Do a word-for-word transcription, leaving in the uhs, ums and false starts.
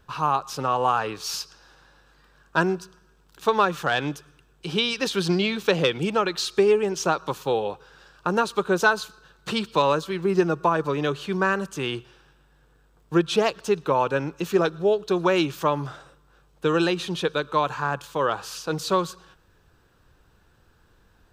hearts and our lives. And for my friend, he this was new for him. He'd not experienced that before. And that's because as people, as we read in the Bible, you know, humanity rejected God and, if you like, walked away from the relationship that God had for us. And so